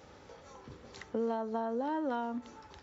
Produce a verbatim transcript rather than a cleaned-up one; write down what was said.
ла ла ла ла